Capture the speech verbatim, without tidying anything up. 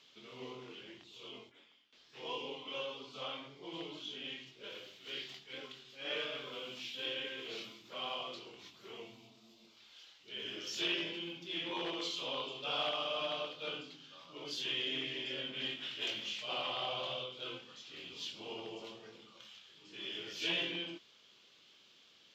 Rückzug, Vogelsang, Musik, der Flicken, Herren stehen kahl und krumm. Wir sind die Soldaten und ziehen mit den Spaten ins Moor. Wir sind